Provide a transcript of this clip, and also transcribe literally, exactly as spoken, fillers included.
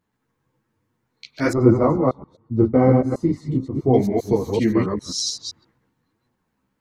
As a result, the band ceased to perform for a few months.